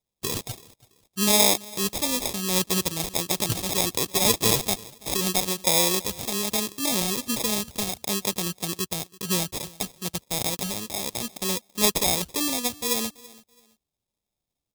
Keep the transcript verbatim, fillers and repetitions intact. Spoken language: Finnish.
No itse asiassa me ei puhuta mistään tekemisiasiantuntijaisuudesta. Siihen tarvii koulutuksen, joten meillä on ihmisiä, jotka on tekenyt tämän itse hyötystä. Ne tekee alkoholin töitä. Eli meitä ei ole kymmenen vuotta jäänyt